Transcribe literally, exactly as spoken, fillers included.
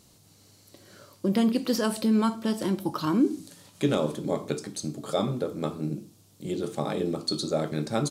Und dann gibt es auf dem Marktplatz ein Programm? Genau, auf dem Marktplatz gibt es ein Programm, da machen, jeder Verein macht sozusagen einen Tanz.